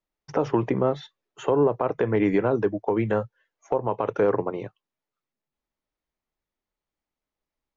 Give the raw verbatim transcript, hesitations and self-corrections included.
De estas últimas, sólo la parte meridional de Bucovina forma parte de Rumanía.